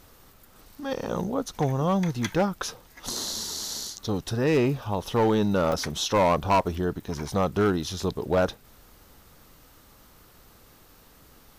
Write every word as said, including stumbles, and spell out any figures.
Man, what's going on with you ducks? So today I'll throw in uh, some straw on top of here because it's not dirty, it's just a little bit wet.